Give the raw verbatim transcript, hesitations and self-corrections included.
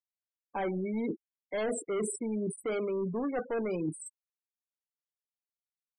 Aí esse sêmen do japonês